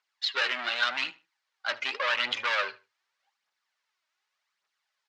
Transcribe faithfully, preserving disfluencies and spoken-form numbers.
We're in Miami at the Orange Ball.